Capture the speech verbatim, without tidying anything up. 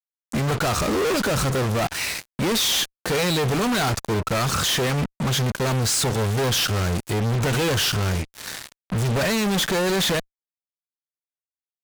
אם לקחת, לא לקחת הלוואה. יש כאלה, ולא מעט כל כך, שהם מה שנקרא מסורבי אשראי, מודרי אשראי. ובהם יש כאלה שהם